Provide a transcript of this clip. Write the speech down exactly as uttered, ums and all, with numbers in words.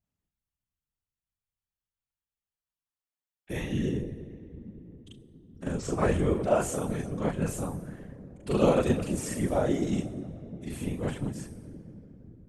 E eu sou mais de da ação mesmo, não gosto de ação. Toda hora tendo que se esquivar e, enfim, gosto muito.